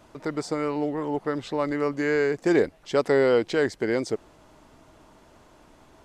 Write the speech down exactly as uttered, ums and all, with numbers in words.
Trebuie să lucrăm și la nivel de teren. Și iată ce experiență.